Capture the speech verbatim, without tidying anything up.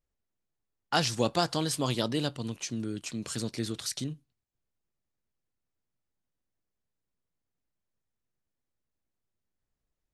Ah, je vois pas. Attends, laisse-moi regarder là pendant que tu me, tu me présentes les autres skins.